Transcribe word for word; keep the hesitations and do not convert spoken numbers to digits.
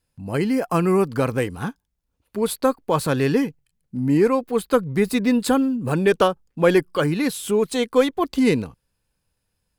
मैले अनुरोध गर्दैमा पुस्तक पसलेले मेरो पुस्तक बेचिदिन्छन् भन्ने त मैले कहिले सोचेकै पो थिइनँ।